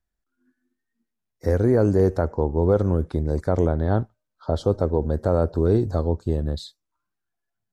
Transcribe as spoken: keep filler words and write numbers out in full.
Herrialdeetako gobernuekin elkarlanean jasotako metadatuei dagokienez.